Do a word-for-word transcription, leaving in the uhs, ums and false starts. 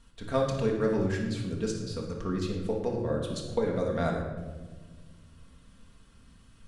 To contemplate revolutions from the distance of the Parisian foot boulevards was quite another matter.